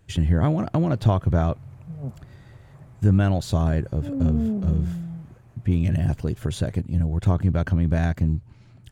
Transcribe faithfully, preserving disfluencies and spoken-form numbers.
here. I want I want to talk about the mental side of, of of being an athlete for a second. You know, we're talking about coming back and